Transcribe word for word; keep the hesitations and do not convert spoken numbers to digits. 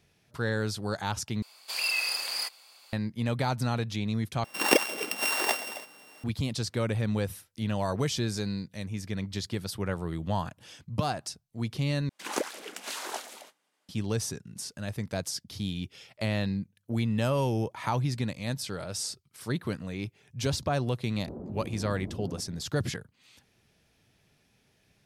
prayers we're asking. And, you know, God's not a genie. We've talked. We can't just go to him with, you know, our wishes and, and he's going to just give us whatever we want. But we can. He listens. And I think that's key. And we know how he's going to answer us frequently just by looking at what he's already told us in the scripture.